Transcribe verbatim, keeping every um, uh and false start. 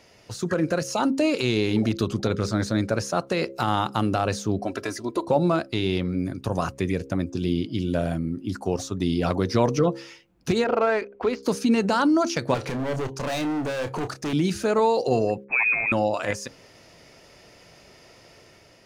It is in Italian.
Super interessante, e invito tutte le persone che sono interessate a andare su competenze punto com e mh, trovate direttamente lì il, um, il corso di Ago e Giorgio. Per questo fine d'anno c'è qualche nuovo trend cocktailifero o no? È se-